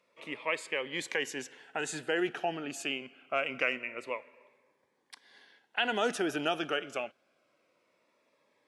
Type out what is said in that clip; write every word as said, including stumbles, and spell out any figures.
key high-scale use cases, and this is very commonly seen uh, in gaming as well. Animoto is another great example.